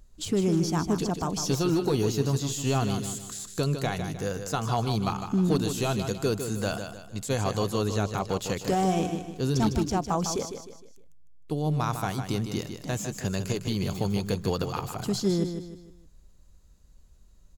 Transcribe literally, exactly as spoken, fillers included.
确认一下，或者叫保险。就是如果有一些东西需要你更改你的账号密码，嗯、或者需要你的个资的，你最好都做一下 double check。对，就是你这样比较保险。多麻烦一点点，但是可能可以避免后面更多的麻烦。就是